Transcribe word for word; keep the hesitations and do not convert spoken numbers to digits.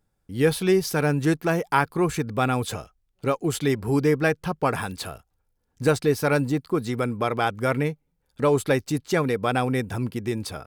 यसले सरनजितलाई आक्रोशित बनाउँछ र उसले भुदेवलाई थप्पड हान्छ, जसले सरनजितको जीवन बर्बाद गर्ने र उसलाई चिच्याउने बनाउने धम्की दिन्छ।